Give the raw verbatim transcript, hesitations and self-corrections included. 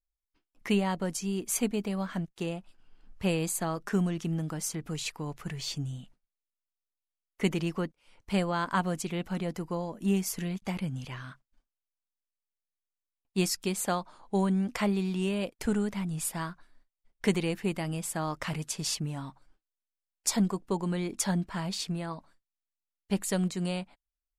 그의 아버지 세베대와 함께 배에서 그물 깁는 것을 보시고 부르시니 그들이 곧 배와 아버지를 버려두고 예수를 따르니라. 예수께서 온 갈릴리에 두루 다니사 그들의 회당에서 가르치시며 천국 복음을 전파하시며 백성 중에